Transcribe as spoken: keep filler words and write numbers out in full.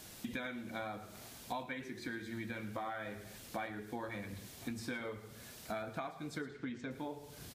You've done uh, all basic surgery can be done by by your forehand, and so uh, topspin serve is pretty simple.